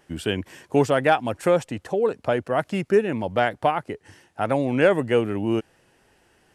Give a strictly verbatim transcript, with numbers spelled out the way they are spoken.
And of course, I got my trusty toilet paper. I keep it in my back pocket. I don't ever go to the woods.